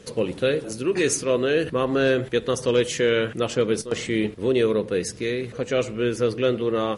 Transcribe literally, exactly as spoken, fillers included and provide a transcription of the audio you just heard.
Z drugiej strony mamy piętnastolecie naszej obecności w Unii Europejskiej, chociażby ze względu na